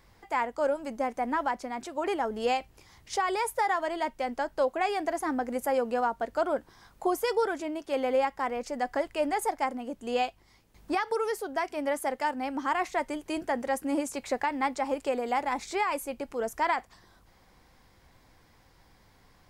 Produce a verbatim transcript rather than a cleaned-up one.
तयार करून विद्यार्थ्यांना वाचनाची गोडी लावली आहे। शालेय स्तरावरील अत्यंत तोकड्या यंत्रसामग्रीचा योग्य वापर करून खोसे गुरुजींनी केलेल्या या कार्याची दखल केंद्र सरकारने घेतली आहे। यापूर्वी सुद्धा केंद्र सरकारने महाराष्ट्रातील तीन तंत्रस्नेही शिक्षकांना जाहीर केलेल्या राष्ट्रीय आय सी टी पुरस्कारात